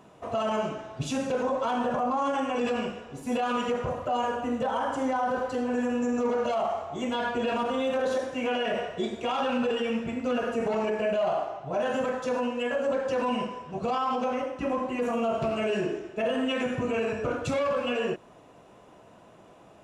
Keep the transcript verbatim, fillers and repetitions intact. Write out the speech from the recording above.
വിശുദ്ധ ഖുർആന്റെ പ്രമാണങ്ങളിലും ഇസ്ലാമിക പ്രസ്ഥാനത്തിന്റെ ആശയാദർശങ്ങളിലും നിന്നുകൊണ്ട് ഈ നാട്ടിലെ മതേതര ശക്തികളെ ഇക്കാലം വരെയും പിന്തുണച്ചു പോന്നിട്ടുണ്ട്. വലതുപക്ഷവും ഇടതുപക്ഷവും മുഖാമുഖം ഏറ്റുമുട്ടിയ സന്ദർഭങ്ങളിൽ, തെരഞ്ഞെടുപ്പുകളിൽ, പ്രക്ഷോഭങ്ങളിൽ